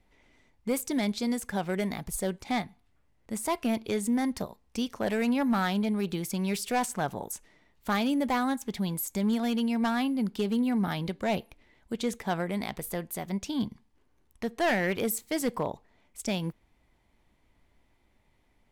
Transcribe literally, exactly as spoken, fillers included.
This dimension is covered in episode ten. The second is mental, decluttering your mind and reducing your stress levels, finding the balance between stimulating your mind and giving your mind a break, which is covered in episode seventeen. The third is physical, staying